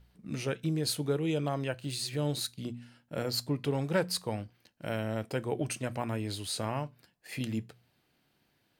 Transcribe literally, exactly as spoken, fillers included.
że imię sugeruje nam jakieś związki z kulturą grecką tego ucznia Pana Jezusa, Filip.